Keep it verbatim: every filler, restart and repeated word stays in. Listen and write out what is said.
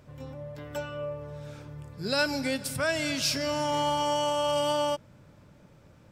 لم قد فيشو